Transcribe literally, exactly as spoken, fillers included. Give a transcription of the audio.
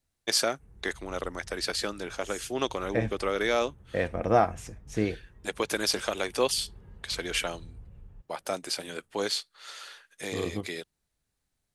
esa, que es como una remasterización del Half-Life uno con algún Es, que otro agregado. es verdad, sí. Sí. Después tenés el Half-Life dos, que salió ya un- bastantes años después, eh, Ujú. que